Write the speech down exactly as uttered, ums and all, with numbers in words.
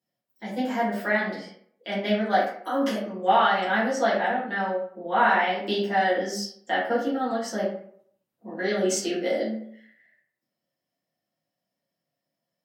I think I had a friend, and they were like, oh, get why? And I was like, I don't know why, because that Pokemon looks like really stupid.